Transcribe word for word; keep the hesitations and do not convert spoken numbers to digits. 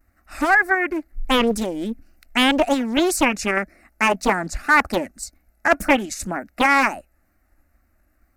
Harvard M D, and a researcher at Johns Hopkins. A pretty smart guy.